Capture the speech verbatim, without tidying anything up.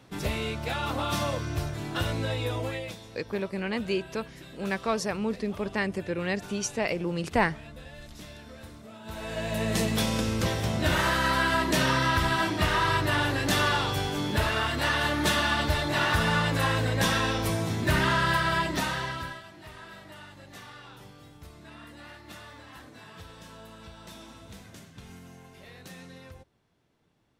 E quello che non ha detto, una cosa molto importante per un artista è l'umiltà.